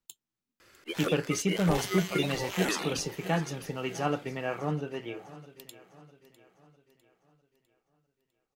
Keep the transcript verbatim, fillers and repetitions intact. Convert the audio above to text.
Hi participen els vuit primers equips classificats en finalitzar la primera ronda de lliga.